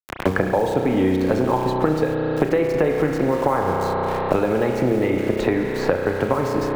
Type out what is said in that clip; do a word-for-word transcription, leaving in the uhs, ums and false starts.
and can also be used as an office printer for day-to-day printing requirements, eliminating the need for two separate devices.